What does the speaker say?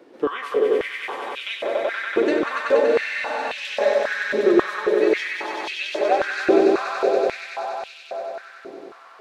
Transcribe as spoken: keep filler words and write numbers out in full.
But then don't